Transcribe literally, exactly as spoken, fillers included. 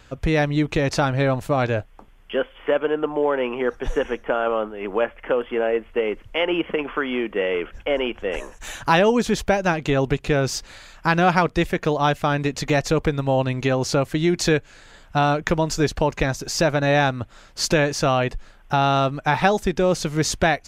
P M U K time here on Friday. Just seven in the morning here Pacific time on the West Coast United States. Anything for you, Dave. Anything. I always respect that, Gil, because I know how difficult I find it to get up in the morning, Gil. So for you to uh, come onto this podcast at seven a.m. stateside, um, a healthy dose of respect